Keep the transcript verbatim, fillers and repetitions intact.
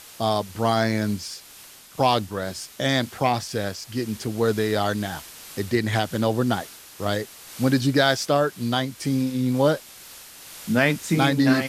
uh, Brian's progress and process getting to where they are now. It didn't happen overnight, right? When did you guys start? nineteen what? nineteen ninety.